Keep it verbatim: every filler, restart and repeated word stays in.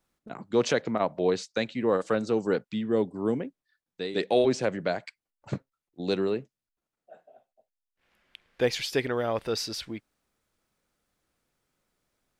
Now, go check them out, boys. Thank you to our friends over at B-Row Grooming. They, they always have your back, literally. Thanks for sticking around with us this week.